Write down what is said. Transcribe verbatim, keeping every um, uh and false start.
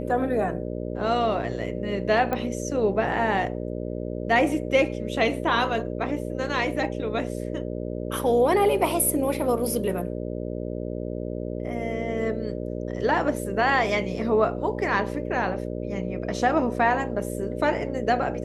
بتعمله يعني؟ اه لان ده بحسه بقى، ده عايز يتاكل مش عايز يتعمل، بحس ان انا عايزه اكله بس. هو انا ليه بحس ان هو شبه الرز بلبن؟ أم، لا بس ده يعني هو ممكن على فكرة على ف... يعني يبقى شبهه فعلا، بس الفرق ان ده بقى